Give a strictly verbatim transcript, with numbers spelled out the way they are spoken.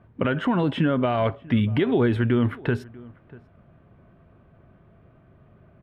But I just want to let you know about the giveaways we're doing for, to